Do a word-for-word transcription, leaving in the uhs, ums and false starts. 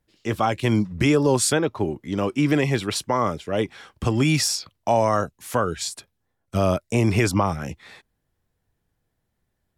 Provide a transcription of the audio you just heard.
if I can be a little cynical, you know, even in his response, right? Police are first uh, in his mind.